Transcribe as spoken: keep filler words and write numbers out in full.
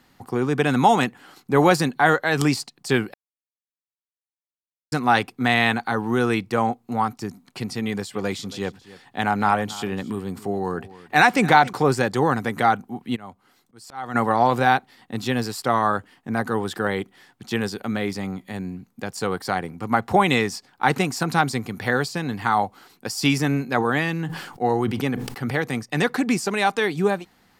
clearly, but in the moment, there wasn't, or at least to, it wasn't like, man, I really don't want to continue this relationship, and I'm not interested in it moving forward. And I think God closed that door, and I think God, you know, was sovereign over all of that. And Jenna's a star, and that girl was great, but Jenna's amazing, and that's so exciting. But my point is, I think sometimes in comparison and how a season that we're in, or we begin to compare things, and there could be somebody out there, you have